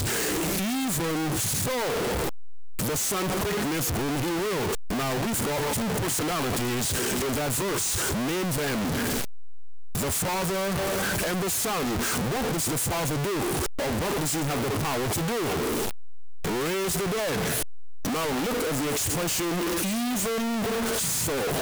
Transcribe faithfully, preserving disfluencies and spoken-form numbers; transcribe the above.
Even so, the Son quickeneth whom he will. Now we've got two personalities in that verse. Name them. The Father and the Son. What does the Father do? Or what does he have the power to do? Raise the dead. Now look at the expression, even so.